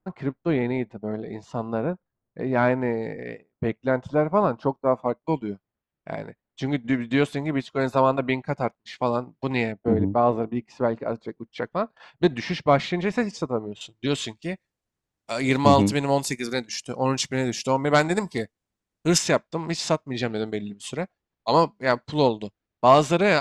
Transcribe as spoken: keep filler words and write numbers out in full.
Kripto yeniydi böyle insanların. E, yani e, beklentiler falan çok daha farklı oluyor. Yani çünkü di- diyorsun ki Bitcoin zamanında bin kat artmış falan. Bu niye Hı böyle? hı. Bazıları bir ikisi belki artacak, uçacak falan. Ve düşüş başlayınca ise hiç satamıyorsun. Diyorsun ki "Aa, Hı hı. yirmi altı binim on sekiz bine düştü. on üç bine düştü. on bir." Ben dedim ki hırs yaptım. Hiç satmayacağım dedim belli bir süre. Ama yani pul oldu. Bazıları